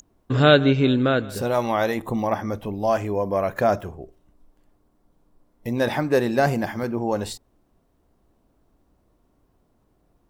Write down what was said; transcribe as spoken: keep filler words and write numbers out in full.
هذه المادة. السلام عليكم ورحمة الله وبركاته. إن الحمد لله نحمده ونستعينه